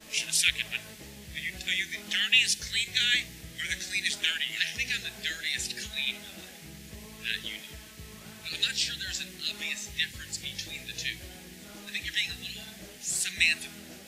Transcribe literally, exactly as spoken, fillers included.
in a second, but will you, are you the dirtiest clean guy or the cleanest dirty? I think I'm the dirtiest clean guy that you know. But I'm not sure there's an obvious difference between the two. I think you're being a little semantical.